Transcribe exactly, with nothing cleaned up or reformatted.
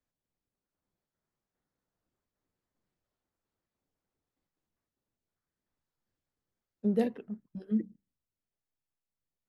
D'accord. Mmh mh.